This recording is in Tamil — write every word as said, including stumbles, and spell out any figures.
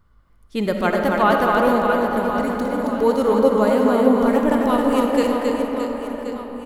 இந்த படத்தை பார்த்த அப்புறம் ராத்திரி தூங்கும் போது ரொம்ப பயமாவும் படபடப்பாவும் இருக்கு.